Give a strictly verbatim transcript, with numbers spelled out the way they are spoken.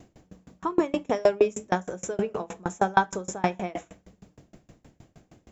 How many calories does a serving of Masala Thosai have?